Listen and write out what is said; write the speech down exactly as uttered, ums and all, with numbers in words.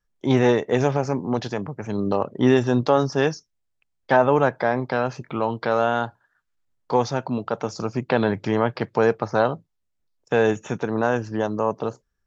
Y de eso fue hace mucho tiempo que se inundó. Y desde entonces, cada huracán, cada ciclón, cada cosa como catastrófica en el clima que puede pasar, se, se termina desviando a otras.